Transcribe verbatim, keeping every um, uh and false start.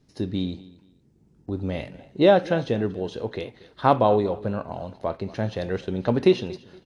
to be with men. Yeah, transgender bullshit. Okay, how about we open our own fucking transgender swimming competitions?